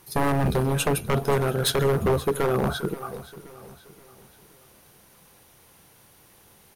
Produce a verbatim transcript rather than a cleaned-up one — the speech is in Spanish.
Este tema montañoso es parte de la Reserva Ecológica de Aguas Helada.